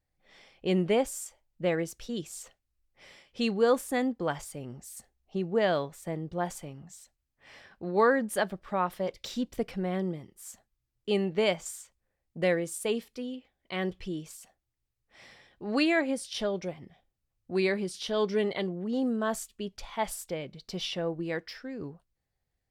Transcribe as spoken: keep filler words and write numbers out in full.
In this there is peace. He will send blessings. He will send blessings. Words of a prophet keep the commandments. In this there is safety and peace. We are his children. We are his children, and we must be tested to show we are true.